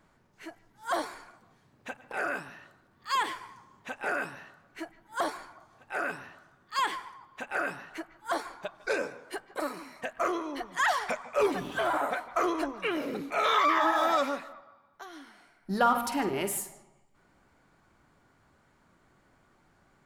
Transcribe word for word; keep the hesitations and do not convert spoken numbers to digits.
Love tennis?